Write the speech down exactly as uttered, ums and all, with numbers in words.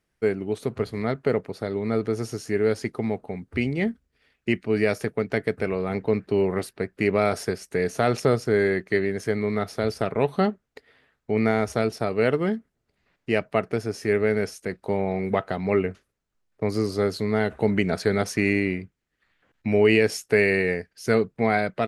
del gusto personal, pero pues algunas veces se sirve así como con piña y pues ya se cuenta que te lo dan con tus respectivas este, salsas, eh, que viene siendo una salsa roja, una salsa verde y aparte se sirven este, con guacamole. Entonces, o sea, es una combinación así muy, este, se- pa-